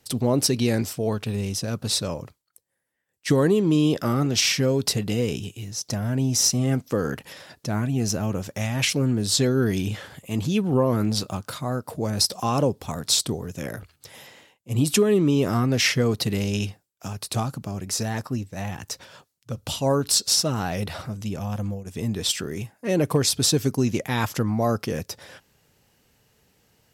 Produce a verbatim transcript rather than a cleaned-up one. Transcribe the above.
once again for today's episode. Joining me on the show today is Donnie Sanford. Donnie is out of Ashland, Missouri, and he runs a CarQuest auto parts store there. And he's joining me on the show today uh, to talk about exactly that, the parts side of the automotive industry, and of course specifically the aftermarket.